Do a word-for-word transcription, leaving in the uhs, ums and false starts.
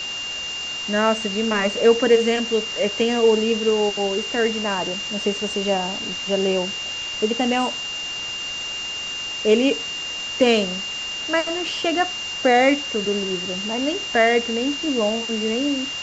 Nossa, demais. Eu, por exemplo, tenho o livro Extraordinário. Não sei se você já, já leu. Ele também é um... Ele tem, mas não chega perto do livro. Mas nem perto, nem de longe, nem...